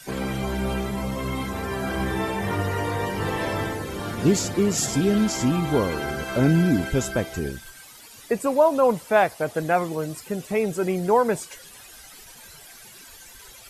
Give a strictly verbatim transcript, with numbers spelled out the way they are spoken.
This is C N C World, a new perspective. It's a well-known fact that the Netherlands contains an enormous